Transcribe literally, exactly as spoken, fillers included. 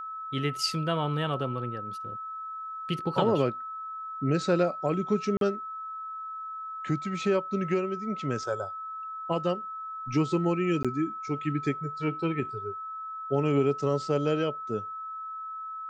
İletişimden anlayan adamların gelmesi lazım. Bit bu kadar. Ama bak mesela Ali Koç'un ben kötü bir şey yaptığını görmedim ki mesela. Adam Jose Mourinho dedi. Çok iyi bir teknik direktör getirdi. Ona göre transferler yaptı.